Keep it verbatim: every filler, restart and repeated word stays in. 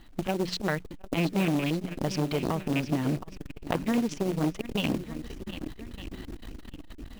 I was smart and manly, as we did often as men. I turned to see whence it came.